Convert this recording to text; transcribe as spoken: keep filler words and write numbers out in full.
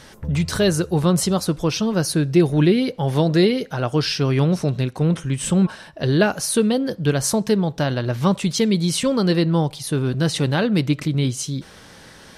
Du treize au vingt-six mars prochain va se dérouler en Vendée, à La Roche-sur-Yon, Fontenay-le-Comte, Luçon, la semaine de la santé mentale, la vingt-huitième édition d'un événement qui se veut national mais décliné ici